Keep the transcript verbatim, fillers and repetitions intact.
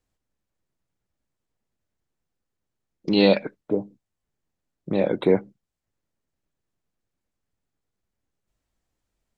Ja, okay. Ja, okay.